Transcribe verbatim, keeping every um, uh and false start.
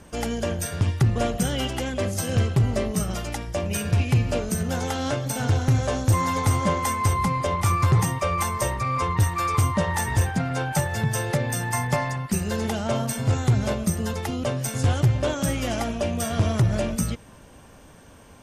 bagaikan sebuah mimpi belaka. Keramahan tutur sabda yang manja.